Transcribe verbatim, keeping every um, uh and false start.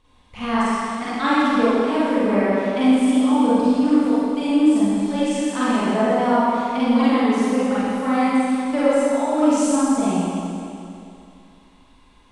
past, and I can go everywhere and see all the beautiful things and places I had read about, and when I was with my friends, there was always something.